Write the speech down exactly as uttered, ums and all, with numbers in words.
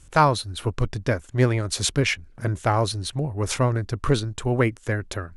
Thousands were put to death merely on suspicion, and thousands more were thrown into prison to await their turn.